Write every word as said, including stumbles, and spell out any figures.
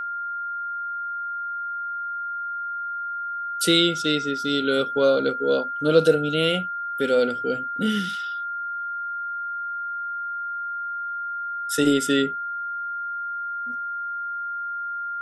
Sí, sí, sí, sí, lo he jugado, lo he jugado. No lo terminé, pero lo jugué. Sí, sí.